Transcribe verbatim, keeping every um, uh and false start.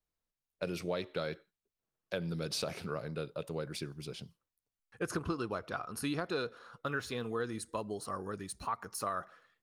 and is wiped out in the mid-second round at, at the wide receiver position. It's completely wiped out. And so you have to understand where these bubbles are, where these pockets are.